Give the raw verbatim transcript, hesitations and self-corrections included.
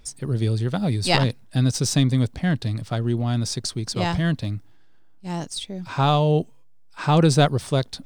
it reveals your values, yeah. right? And it's the same thing with parenting. If I rewind the six weeks about yeah. parenting, yeah, that's true. How how does that reflect